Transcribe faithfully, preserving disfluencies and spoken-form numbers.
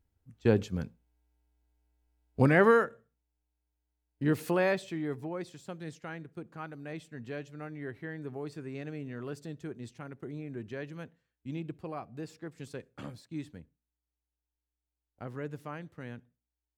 judgment. Whenever your flesh or your voice or something is trying to put condemnation or judgment on you, you're hearing the voice of the enemy and you're listening to it and he's trying to bring you into judgment, you need to pull out this scripture and say, excuse me, I've read the fine print.